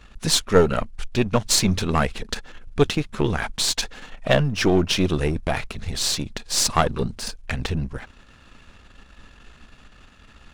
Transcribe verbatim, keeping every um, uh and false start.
This grown-up did not seem to like it, but he collapsed, and Georgie lay back in his seat, silent and in breath.